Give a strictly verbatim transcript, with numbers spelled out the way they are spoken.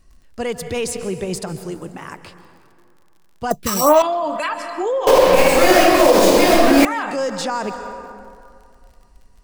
But it's basically based on Fleetwood Mac. But the, oh, that's cool. It's really cool. She did a really yeah. good job.